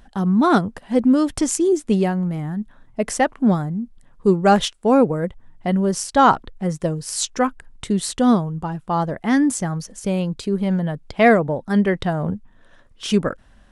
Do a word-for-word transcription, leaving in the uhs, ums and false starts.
A monk had moved to seize the young man, except one, who rushed forward and was stopped as though struck to stone by Father Anselm's saying to him in a terrible undertone, "Schubert,